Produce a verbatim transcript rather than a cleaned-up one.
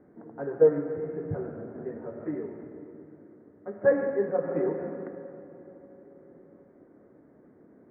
and a very deep intelligence in her field. I say in her field